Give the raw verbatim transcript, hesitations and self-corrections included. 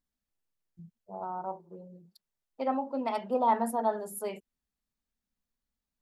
يا ربي، كده ممكن نأجلها مثلا للصيف.